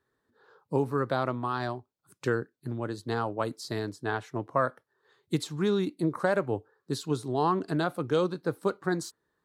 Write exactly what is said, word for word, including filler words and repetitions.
over about a mile of dirt in what is now White Sands National Park. It's really incredible. This was long enough ago that the footprints